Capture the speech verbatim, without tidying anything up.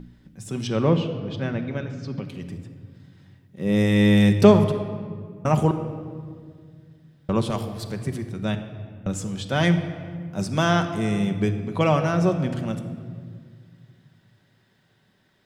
עשרים ושלוש, ושני הנהגים האלה סופר קריטית. טוב, אנחנו לא שאנחנו ספציפית עדיין על עשרים ושתיים, אז מה בכל העונה הזאת מבחינת